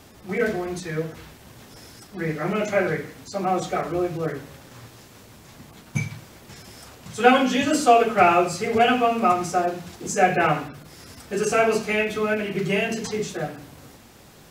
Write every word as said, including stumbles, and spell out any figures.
we are going to read. I'm going to try to read. Somehow it's got really blurry. So now when Jesus saw the crowds, he went up on the mountainside and sat down. His disciples came to him, and he began to teach them.